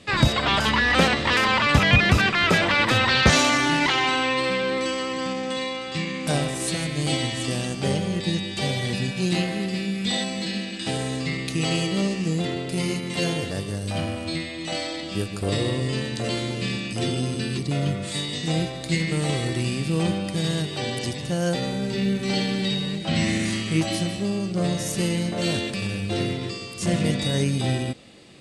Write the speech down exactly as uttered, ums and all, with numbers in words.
横にいるぬくもりを感じたいつもの背中冷たい